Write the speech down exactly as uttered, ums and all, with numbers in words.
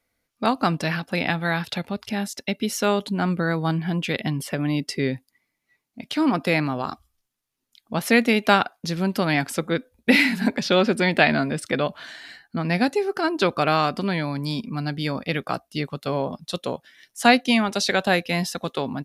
Welcome to Happily Ever After Podcast Episode ナンバーワンセブンティーツー。今日のテーマは忘れていた自分との約束ってなんか小説みたいなんですけど、あのネガティブ感情からどのように学びを得るかっていうことをちょっと最近私が体験したことを、まあ、